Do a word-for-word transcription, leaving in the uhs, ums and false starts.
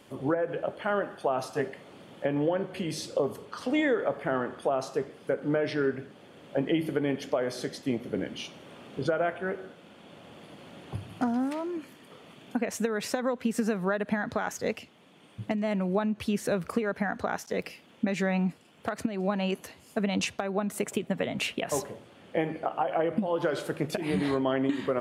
red apparent plastic and one piece of clear apparent plastic that measured an eighth of an inch by a sixteenth of an inch. Is that accurate? Um, okay, so there were several pieces of red apparent plastic and then one piece of clear apparent plastic measuring approximately one eighth of an inch by one sixteenth of an inch, yes. Okay, and I, I apologize for continually reminding you, but